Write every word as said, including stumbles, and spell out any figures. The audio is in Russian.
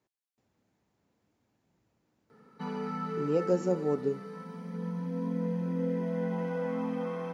Мегазаводы.